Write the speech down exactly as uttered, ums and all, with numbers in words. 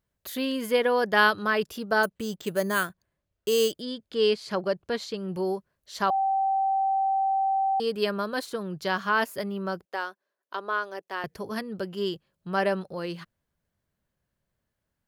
ꯊ꯭ꯔꯤ ꯓꯤꯔꯣꯗ ꯃꯥꯏꯊꯤꯕ ꯄꯤꯈꯤꯕꯅ ꯑꯦ.ꯏ.ꯀꯦ ꯁꯧꯒꯠꯄꯁꯤꯡꯕꯨ ꯁ꯭ꯇꯦꯗꯤꯌꯝ ꯑꯃꯁꯨꯡ ꯖꯍꯥꯖ ꯑꯅꯤꯃꯛꯇ ꯑꯃꯥꯡ ꯑꯇꯥ ꯊꯣꯛꯍꯟꯕꯒꯤ ꯃꯔꯝ ꯑꯣꯏ